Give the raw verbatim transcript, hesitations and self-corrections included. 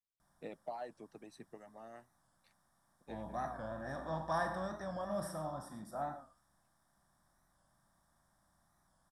É, Python também sei programar. Pô, É, bacana. Eu, o Python eu tenho uma noção, assim, sabe?